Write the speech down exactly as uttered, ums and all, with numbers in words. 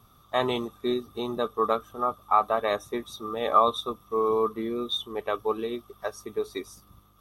An increase in the production of other acids may also produce metabolic acidosis.